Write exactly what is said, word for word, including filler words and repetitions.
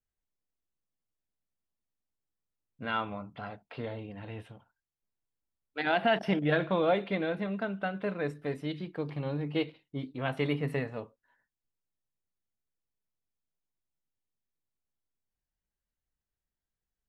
No, monta, ¿qué adivinar eso? Me vas a chimbear como, ay, que no sea un cantante re específico, que no sé qué, y, y más si eliges eso.